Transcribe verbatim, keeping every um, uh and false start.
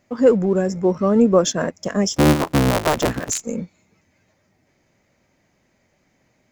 راه عبور از بحرانی باشد که اکنون با آن مواجه هستیم.